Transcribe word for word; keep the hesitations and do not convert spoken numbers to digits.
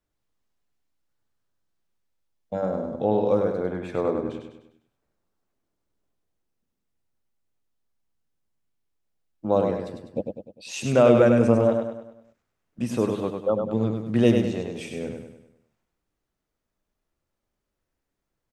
Ha, o evet öyle bir şey olabilir. Var gerçekten. Şimdi abi ben de sana bir soru soracağım. Bunu bilebileceğini düşünüyorum.